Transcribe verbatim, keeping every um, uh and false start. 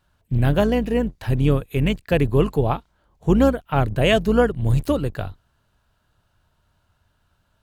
ᱱᱟᱜᱟᱞᱮᱱᱰ ᱨᱮᱱ ᱛᱷᱟᱹᱱᱤᱭᱚ ᱮᱱᱮᱡ ᱠᱟᱹᱨᱤᱜᱚᱞ ᱠᱚᱣᱟᱜ ᱦᱩᱱᱟᱹᱨ ᱟᱨ ᱫᱟᱭᱟ ᱫᱩᱞᱟᱹᱲ ᱢᱚᱦᱤᱛᱚᱜ ᱞᱮᱠᱟ ᱾